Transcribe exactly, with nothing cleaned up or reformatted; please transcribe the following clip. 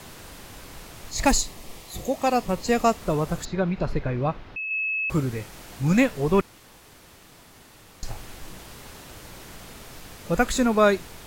しかし、そこから立ち上がった私が見た世界は、フルで胸躍りました。私の場合、